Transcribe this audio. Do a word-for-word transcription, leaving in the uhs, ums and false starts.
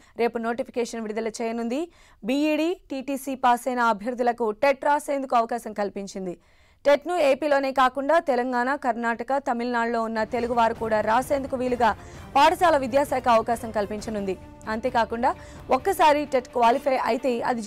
రేపు నోటిఫికేషన్ విడుదల చేయనుంది. బీఈడీ, టీటీసీ పాస్ అయిన అభ్యర్థులకు టెట్ రాసేందుకు అవకాశం కల్పించింది. టెట్ను ఏపీలోనే కాకుండా తెలంగాణ, కర్ణాటక, తమిళనాడులో ఉన్న తెలుగు వారు కూడా రాసేందుకు వీలుగా పాఠశాల విద్యాశాఖ అవకాశం కల్పించనుంది. అంతేకాకుండా ఒక్కసారి టెట్ క్వాలిఫై అయితే అది